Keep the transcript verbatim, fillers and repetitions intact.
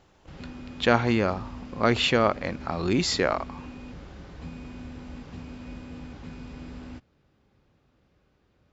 Cahaya, Raisya and Alicia.